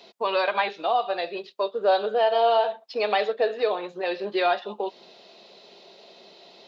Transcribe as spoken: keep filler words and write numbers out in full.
quando eu era mais nova, né, vinte e poucos anos, era... tinha mais ocasiões, né? Hoje em dia eu acho um pouco